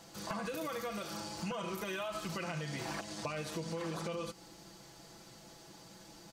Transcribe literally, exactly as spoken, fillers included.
हाँ दे दूंगा, निकाल मर गया स्टूपिड हनी बी। भाई इसको पुश करो।